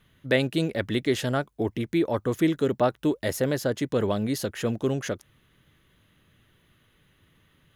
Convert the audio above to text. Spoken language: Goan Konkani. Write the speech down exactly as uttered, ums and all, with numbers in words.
बँकिंग ऍप्लिकेशनाक ओटीपी ऑटोफिल करपाक तूं एसएमएसाची परवानगी सक्षम करूंक शक